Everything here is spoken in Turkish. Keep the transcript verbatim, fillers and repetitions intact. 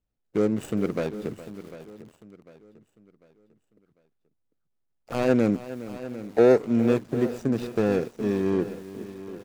Görmüşsündür belki. Aynen. O Netflix'in işte e,